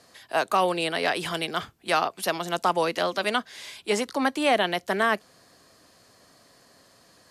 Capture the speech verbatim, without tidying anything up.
kauniina ja ihanina ja semmoisina tavoiteltavina. Ja sitten kun mä tiedän, että nämä